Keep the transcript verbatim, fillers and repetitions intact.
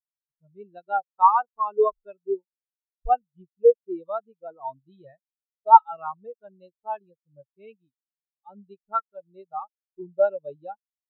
कदें लगातार follow up करदे हो, पर जिसलै सेवा दी गल्ल औंदी ऐ तां अरामै कन्नै साढ़ियें समस्याएं गी अनदिक्खा करने दा तुं'दा रवैया